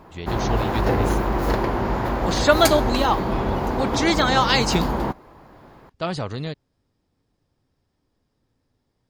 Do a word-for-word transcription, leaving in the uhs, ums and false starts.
主角就说了一句台词：“我什么都不要，我只想要爱情。”当时小春就